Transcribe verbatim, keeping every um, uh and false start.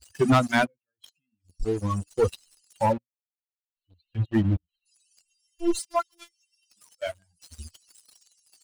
could not manage our skis. They were on foot, following every minute. No bad accident.